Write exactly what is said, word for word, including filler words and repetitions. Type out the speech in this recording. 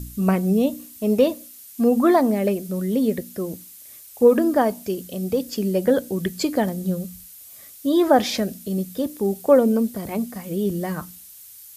മഞ്ഞ് എൻ്റെ മുകുളങ്ങളെ നുള്ളിയെടുത്തു. കൊടുങ്കാറ്റ് എൻ്റെ ചില്ലകൾ ഒടിച്ചു കളഞ്ഞു. ഈ വർഷം എനിക്ക് പൂക്കളൊന്നും തരാൻ കഴിയില്ല.